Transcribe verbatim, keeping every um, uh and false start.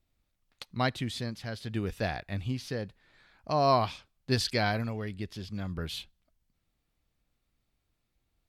my two cents has to do with that. And he said, oh, this guy, I don't know where he gets his numbers.